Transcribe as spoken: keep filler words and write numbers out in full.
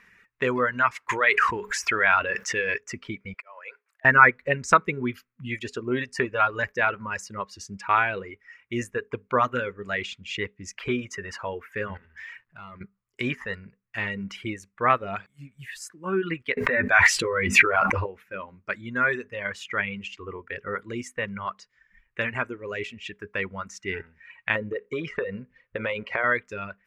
there were enough great hooks throughout it to to keep me going. And I and something we've you've just alluded to that I left out of my synopsis entirely is that the brother relationship is key to this whole film. Um, Ethan and his brother, you, you slowly get their backstory throughout the whole film, but you know that they're estranged a little bit, or at least they're not, they don't have the relationship that they once did. And that Ethan, the main character,